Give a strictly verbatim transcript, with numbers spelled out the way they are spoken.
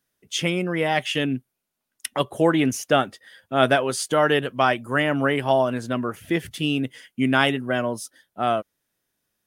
chain reaction accordion stunt uh, that was started by Graham Rahal and his number fifteen United Rentals. Uh,